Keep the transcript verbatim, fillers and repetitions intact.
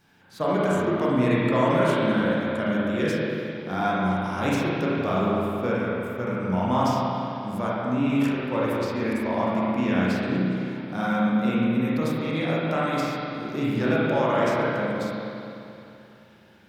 saam met 'n groep Amerikaners en 'n Kanadees, um, huise te bou vir, vir mamas wat nie gekwalifiseer het vir R D P-huise nie. Um, en, en het ons vir die ou tannies 'n hele paar huise, dit was